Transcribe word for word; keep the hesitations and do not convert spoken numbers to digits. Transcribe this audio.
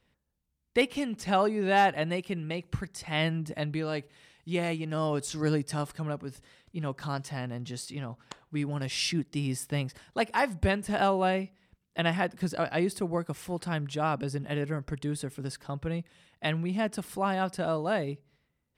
They can tell you that, and they can make pretend and be like, yeah, you know, it's really tough coming up with, you know, content and just, you know, we want to shoot these things. Like, I've been to L A, and I had, because I, I used to work a full-time job as an editor and producer for this company, and we had to fly out to L A